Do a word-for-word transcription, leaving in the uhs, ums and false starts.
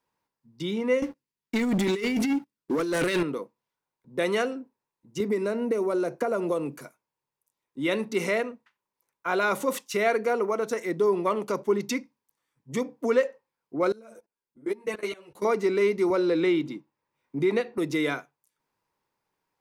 diine, iwdi leydi walla rendo, danyal, jibinande walla kala gonka. yanti hen ala fof cergal waɗata e dow gonka politique, juɓɓule walla windere yankoje leydi walla leydi ndi neɗɗo jeya.